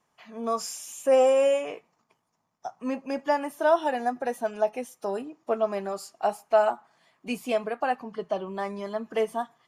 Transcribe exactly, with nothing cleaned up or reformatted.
No sé, mi, mi plan es trabajar en la empresa en la que estoy, por lo menos hasta diciembre para completar un año en la empresa